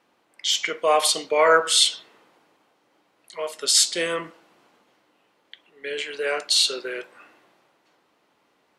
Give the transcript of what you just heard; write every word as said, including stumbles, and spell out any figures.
Strip off some barbs off the stem. Measure that so that